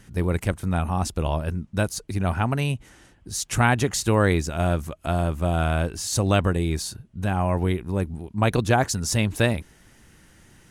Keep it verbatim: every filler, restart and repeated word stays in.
they would have kept him in that hospital. And that's, you know, how many tragic stories of of uh, celebrities now are we, like Michael Jackson, the same thing.